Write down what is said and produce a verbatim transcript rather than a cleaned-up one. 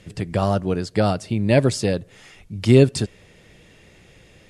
to God what is God's. He never said, give to